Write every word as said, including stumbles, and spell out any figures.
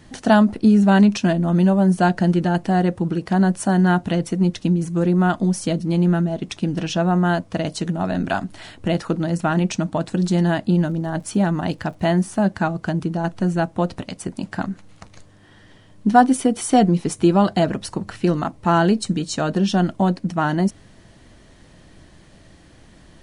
Trump i zvanično je nominovan za kandidata republikanaca na predsjedničkim izborima u Sjedinjenim Američkim Državama trećeg novembra. Prethodno je zvanično potvrđena i nominacija Mikea Pencea kao kandidata za potpredsjednika. dvadeset sedmi festival evropskog filma Palić biće održan od dvanaestog